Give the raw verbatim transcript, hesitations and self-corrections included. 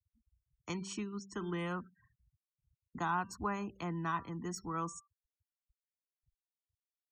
and choose to live God's way and not in this world's